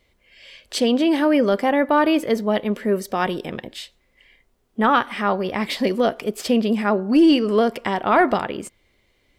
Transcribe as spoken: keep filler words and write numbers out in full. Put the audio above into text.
Changing how we look at our bodies is what improves body image. Not how we actually look. It's changing how we look at our bodies.